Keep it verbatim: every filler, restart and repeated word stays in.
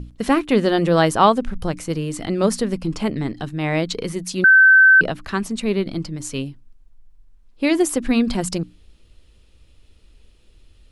The factor that underlies all the perplexities and most of the contentment of marriage is its unity of concentrated intimacy. Here the supreme testing